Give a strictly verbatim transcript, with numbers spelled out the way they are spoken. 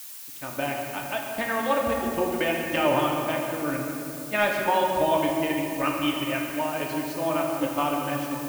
Come back. I, I, Tanner, a lot of people talk about the go-home factor and, you know, some old timers getting grumpy about players who sign up to be part of the national